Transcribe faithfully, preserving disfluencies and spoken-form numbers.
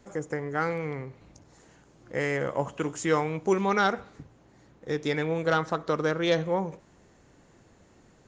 que tengan eh, obstrucción pulmonar eh, tienen un gran factor de riesgo.